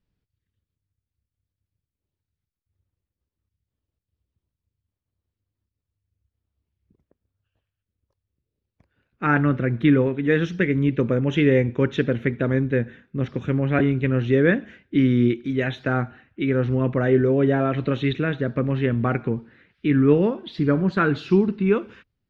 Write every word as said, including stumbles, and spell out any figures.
Ah, no, tranquilo, ya eso es pequeñito, podemos ir en coche perfectamente, nos cogemos a alguien que nos lleve y, y ya está, y que nos mueva por ahí. Luego ya a las otras islas ya podemos ir en barco. Y luego, si vamos al sur, tío,